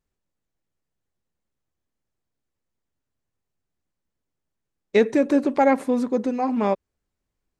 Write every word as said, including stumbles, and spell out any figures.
Eu tenho tanto parafuso quanto o normal.